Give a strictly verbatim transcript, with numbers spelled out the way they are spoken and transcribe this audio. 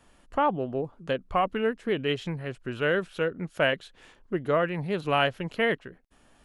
probable that popular tradition has preserved certain facts regarding his life and character.